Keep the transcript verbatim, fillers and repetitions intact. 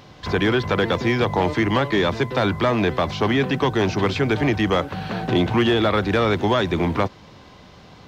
Exteriores, Tarek Aziz confirma que acepta el plan de paz soviético que en su versión definitiva incluye la retirada de Kuwait en un plazo